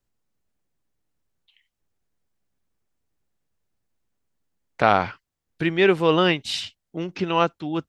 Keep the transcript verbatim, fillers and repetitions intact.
Tá. Primeiro volante, um que não atua